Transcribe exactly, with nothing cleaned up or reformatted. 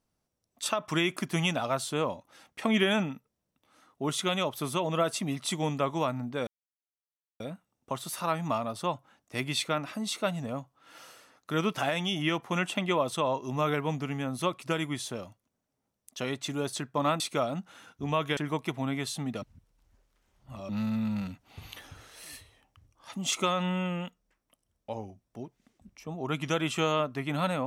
차 브레이크 등이 나갔어요. 평일에는 올 시간이 없어서 오늘 아침 일찍 온다고 왔는데 벌써 사람이 많아서 대기 시간 한 시간이네요. 그래도 다행히 이어폰을 챙겨와서 음악 앨범 들으면서 기다리고 있어요. 저의 지루했을 뻔한 시간 음악에 즐겁게 보내겠습니다. 음, 한 시간, 어우, 뭐 좀 오래 기다리셔야 되긴 하네요.